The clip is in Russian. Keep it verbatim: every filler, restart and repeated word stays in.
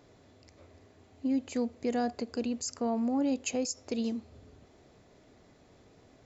ютуб пираты карибского моря часть три